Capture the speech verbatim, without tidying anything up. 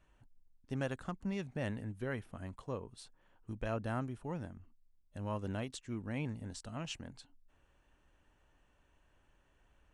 They met a company of men in very fine clothes, who bowed down before them, and while the knights drew rein in astonishment,